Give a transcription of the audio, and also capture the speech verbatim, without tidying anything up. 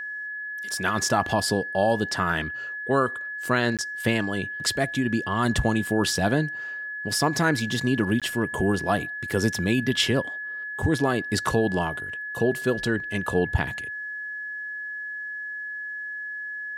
It's nonstop hustle all the time. Work, friends, family expect you to be on twenty-four seven. Well, sometimes you just need to reach for a Coors Light because it's made to chill. Coors Light is cold lagered, cold filtered, and cold packaged.